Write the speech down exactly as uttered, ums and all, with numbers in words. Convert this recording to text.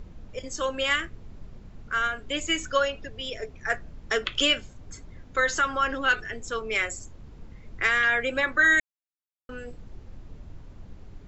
insomnia, uh, this is going to be a, a, a gift for someone who have insomnias. Uh, remember, um,